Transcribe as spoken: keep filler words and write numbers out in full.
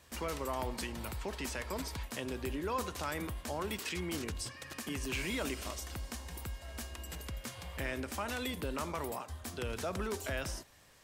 twelve rounds in forty seconds, and the reload time only three minutes. Is really fast. And finally the number one, the W S